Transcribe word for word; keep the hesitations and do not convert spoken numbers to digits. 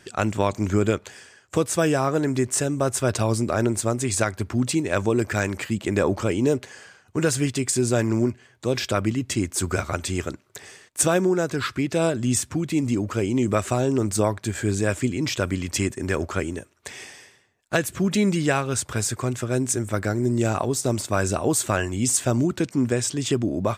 antworten würde. Vor zwei Jahren, im Dezember zweitausendeinundzwanzig, sagte Putin, er wolle keinen Krieg in der Ukraine und das Wichtigste sei nun, dort Stabilität zu garantieren. Zwei Monate später ließ Putin die Ukraine überfallen und sorgte für sehr viel Instabilität in der Ukraine. Als Putin die Jahrespressekonferenz im vergangenen Jahr ausnahmsweise ausfallen ließ, vermuteten westliche Beobachter